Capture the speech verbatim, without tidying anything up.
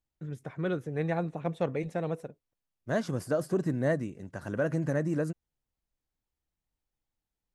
مستحمله بس ان عنده بتاع خمسة وأربعين سنه مثلا. ماشي، بس ده اسطوره النادي، انت خلي بالك انت نادي لازم